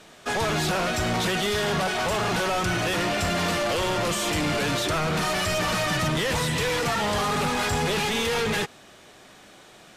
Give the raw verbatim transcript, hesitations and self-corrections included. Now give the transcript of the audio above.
Fuerza se lleva por delante, todo sin pensar. Y es que el amor que tiene